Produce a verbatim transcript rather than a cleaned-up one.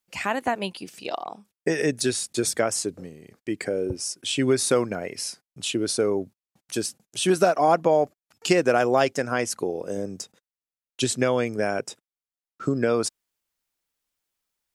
How did that make you feel? It, it just disgusted me because she was so nice. She was so just, she was that oddball kid that I liked in high school. And just knowing that, who knows